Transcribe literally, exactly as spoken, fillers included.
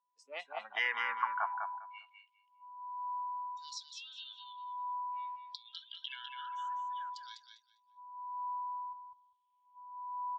ですね。あのゲームとかの。